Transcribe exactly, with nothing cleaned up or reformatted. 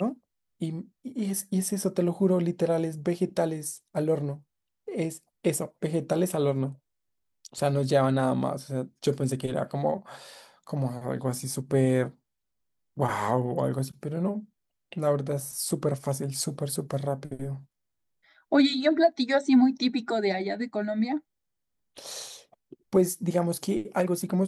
¿no? Y, y es, y es eso, te lo juro, literal, es vegetales al horno. Es eso, vegetales al horno. O sea, no lleva nada más. O sea, yo pensé que era como, como algo así súper wow o algo así, pero no. La verdad es súper fácil, súper, súper rápido. Oye, ¿y un platillo así muy típico de allá de Colombia? Pues digamos que algo así como